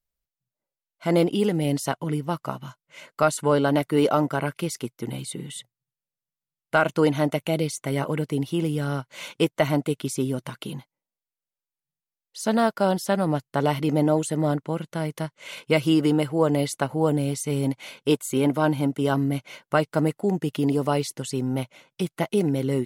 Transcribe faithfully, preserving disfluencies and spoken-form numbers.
Hänen ilmeensä oli vakava, kasvoilla näkyi ankara keskittyneisyys. Tartuin häntä kädestä ja odotin hiljaa, että hän tekisi jotakin. Sanaakaan sanomatta lähdimme nousemaan portaita ja hiivimme huoneesta huoneeseen etsien vanhempiamme, vaikka me kumpikin jo vaistosimme, että emme löytäisi